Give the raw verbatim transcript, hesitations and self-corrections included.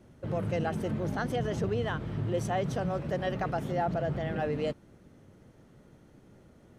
Porque las circunstancias de su vida les ha hecho no tener capacidad para tener una vivienda.